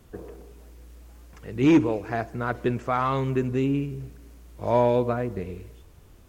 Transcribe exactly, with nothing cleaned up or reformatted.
and evil hath not been found in thee all thy days.